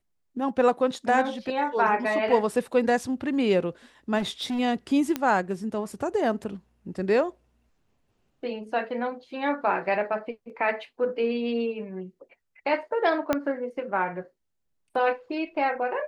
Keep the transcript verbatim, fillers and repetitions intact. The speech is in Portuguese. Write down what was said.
Não, pela quantidade Não de tinha pessoas. Vamos vaga, supor, era. você ficou em décimo primeiro, mas tinha quinze vagas, então você tá dentro, entendeu? Sim, só que não tinha vaga. Era para ficar, tipo, de. Ficar esperando quando surgisse vaga. Só que até agora